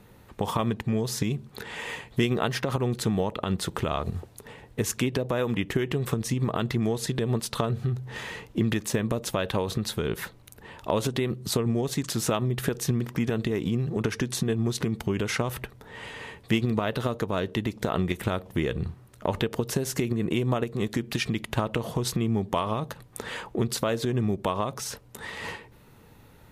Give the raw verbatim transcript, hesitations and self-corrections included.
Mohamed Mursi, wegen Anstachelung zum Mord anzuklagen. Es geht dabei um die Tötung von sieben Anti-Mursi-Demonstranten im Dezember zweitausendzwölf. Außerdem soll Mursi zusammen mit vierzehn Mitgliedern der ihn unterstützenden Muslimbrüderschaft wegen weiterer Gewaltdelikte angeklagt werden. Auch der Prozess gegen den ehemaligen ägyptischen Diktator Hosni Mubarak und zwei Söhne Mubaraks